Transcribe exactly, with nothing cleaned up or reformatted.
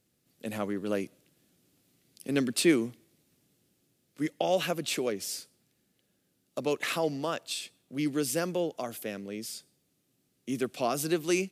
in how we relate. And number two, we all have a choice about how much we resemble our families, either positively